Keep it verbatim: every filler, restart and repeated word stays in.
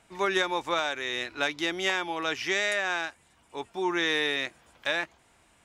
vogliamo fare? La chiamiamo la C E A oppure... eh?